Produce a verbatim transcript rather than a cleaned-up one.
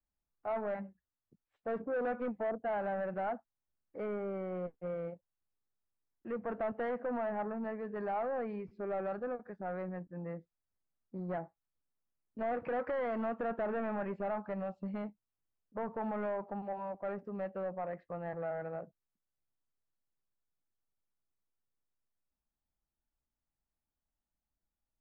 Ah, bueno, eso es lo que importa, la verdad. Eh, eh, lo importante es como dejar los nervios de lado y solo hablar de lo que sabes, ¿me entendés? Y ya. No, creo que no tratar de memorizar, aunque no sé vos cómo lo, cómo, cuál es tu método para exponer, la verdad.